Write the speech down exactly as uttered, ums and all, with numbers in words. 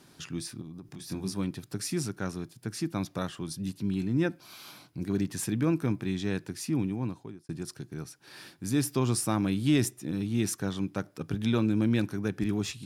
Допустим, вы звоните в такси, заказываете такси, там спрашивают, с детьми или нет. Говорите с ребенком, приезжает такси, у него находится детское кресло. Здесь то же самое. Есть, есть, скажем так, определенный момент, когда перевозчики